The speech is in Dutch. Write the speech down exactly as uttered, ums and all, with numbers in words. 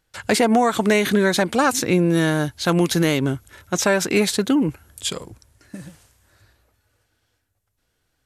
Als jij morgen om negen uur zijn plaats in uh, zou moeten nemen, wat zou je als eerste doen? Zo.